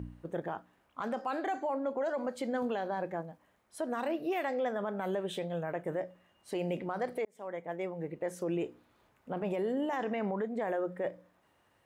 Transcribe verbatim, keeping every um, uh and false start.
கொடுத்துருக்கா. அந்த பண்ணுற பொண்ணு கூட ரொம்ப சின்னவங்களாக தான் இருக்காங்க. ஸோ நிறைய இடங்களில் இந்த மாதிரி நல்ல விஷயங்கள் நடக்குது. ஸோ இன்றைக்கி மதர் தெரேசாவுடைய கதையை உங்ககிட்ட சொல்லி நம்ம எல்லாருமே முடிஞ்ச அளவுக்கு